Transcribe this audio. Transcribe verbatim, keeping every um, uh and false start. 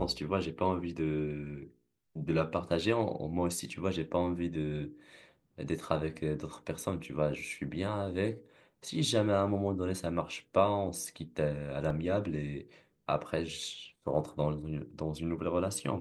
pense, tu vois, j'ai pas envie de, de la partager. En- en- moi aussi, tu vois, j'ai pas envie de, d'être avec euh, d'autres personnes, tu vois, je suis bien avec. Si jamais à un moment donné ça marche pas, on se quitte euh, à l'amiable et après je rentre dans une, dans une nouvelle relation.